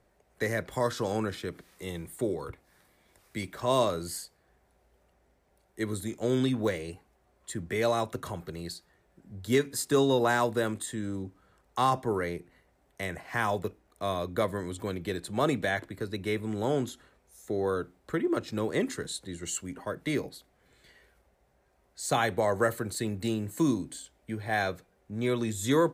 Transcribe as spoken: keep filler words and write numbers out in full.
they had partial ownership in Ford because it was the only way to bail out the companies, give still allow them to operate, and how the uh, government was going to get its money back because they gave them loans for pretty much no interest. These were sweetheart deals. Sidebar referencing Dean Foods. You have nearly zero